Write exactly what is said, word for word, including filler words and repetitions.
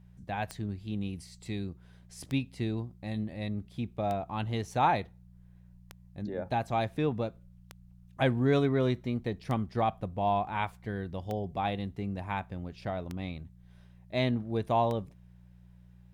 that's who he needs to speak to and, and keep uh, on his side. And yeah. that's how I feel. But I really, really think that Trump dropped the ball after the whole Biden thing that happened with Charlemagne. And with all of